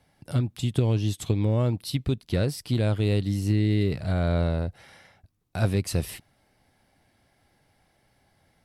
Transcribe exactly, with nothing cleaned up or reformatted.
un petit enregistrement, un petit podcast qu'il a réalisé euh, avec sa fille.